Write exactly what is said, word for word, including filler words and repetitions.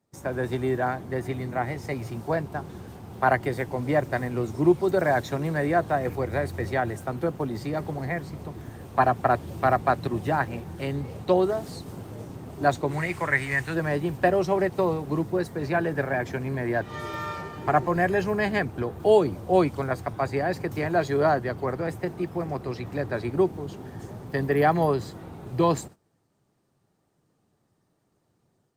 Estas descilindradas de cilindraje seiscientos cincuenta para que se conviertan en los grupos de reacción inmediata de fuerzas especiales, tanto de policía como ejército, para, para, para patrullaje en todas las comunas y corregimientos de Medellín, pero sobre todo grupos especiales de reacción inmediata. Para ponerles un ejemplo, hoy, hoy con las capacidades que tiene la ciudad, de acuerdo a este tipo de motocicletas y grupos, tendríamos dos